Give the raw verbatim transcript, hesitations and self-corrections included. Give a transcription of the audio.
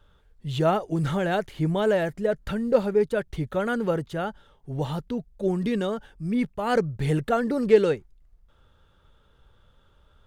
या उन्हाळ्यात हिमालयातल्या थंड हवेच्या ठिकाणांवरच्या वाहतूक कोंडीनं मी पार भेलकांडून गेलोय.